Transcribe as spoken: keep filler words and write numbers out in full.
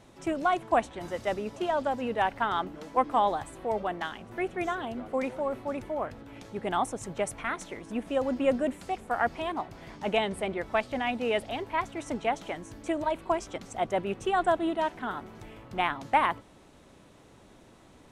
to life questions at W T L W dot com or call us four one nine, three three nine, four four four four. You can also suggest pastors you feel would be a good fit for our panel. Again, send your question ideas and pastor suggestions to life questions at W T L W dot com. Now, back